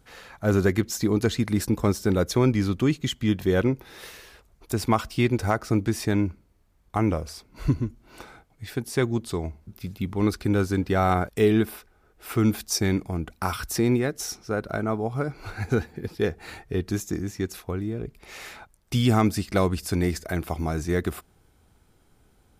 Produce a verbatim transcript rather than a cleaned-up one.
Also da gibt es die unterschiedlichsten Konstellationen, die so durchgespielt werden. Das macht jeden Tag so ein bisschen anders. Ich finde es sehr gut so. Die, die Bonuskinder sind ja elf, fünfzehn und achtzehn jetzt seit einer Woche. Der Älteste ist jetzt volljährig. Die haben sich, glaube ich, zunächst einfach mal sehr gefreut.